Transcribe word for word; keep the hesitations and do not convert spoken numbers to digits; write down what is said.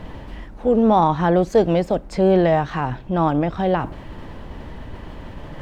คุณหมอคะรู้สึกไม่สดชื่นเลยค่ะนอนไม่ค่อยหลับ